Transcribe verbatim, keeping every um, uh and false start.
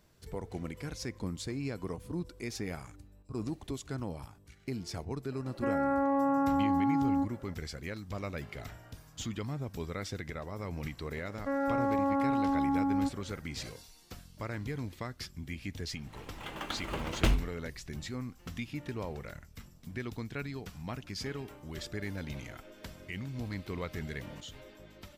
Por comunicarse con C I Agrofruit S A Productos Canoa, el sabor de lo natural. Bienvenido al Grupo Empresarial Balalaika. Su llamada podrá ser grabada o monitoreada para verificar la calidad de nuestro servicio. Para enviar un fax, digite cinco. Si conoce el número de la extensión, digítelo ahora. De lo contrario, marque cero o espere en la línea. En un momento lo atenderemos.